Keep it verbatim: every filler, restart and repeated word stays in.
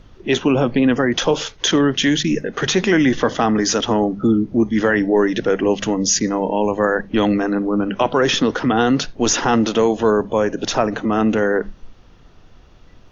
It will have been a very tough tour of duty, particularly for families at home who would be very worried about loved ones, you know, all of our young men and women. Operational command was handed over by the battalion commander